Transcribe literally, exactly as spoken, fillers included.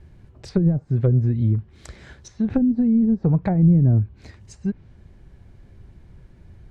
剩下十分之一。十分之一是什么概念呢？十